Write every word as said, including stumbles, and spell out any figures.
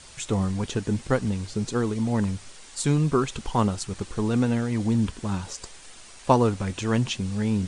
storm, which had been threatening since early morning, soon burst upon us with a preliminary wind blast, followed by drenching rain